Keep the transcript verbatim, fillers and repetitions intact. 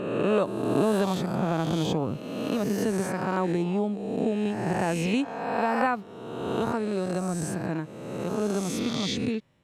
לא, לא זה מה שקשור. אם את נמצאת בסכנה או באיום, קומי ותעזבי. ואגב, לא חייבים להיות גם בסכנה. יכול להיות גם מספיק משפיל.